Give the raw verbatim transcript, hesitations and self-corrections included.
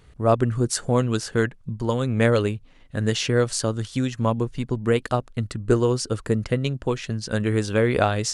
Robin Hood's horn was heard blowing merrily, and the sheriff saw the huge mob of people break up into billows of contending portions under his very eyes.